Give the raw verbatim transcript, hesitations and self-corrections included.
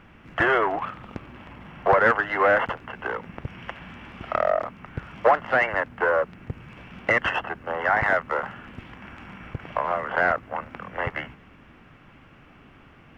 do whatever you asked him to do. Uh, one thing that uh, interested me, I have, uh, well, I was out one, maybe